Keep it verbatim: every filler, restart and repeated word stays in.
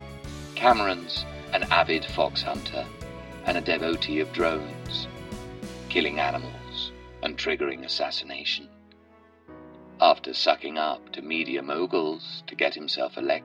Cameron's an avid fox hunter and a devotee of drones, killing animals and triggering assassination. After sucking up to media moguls to get himself elected,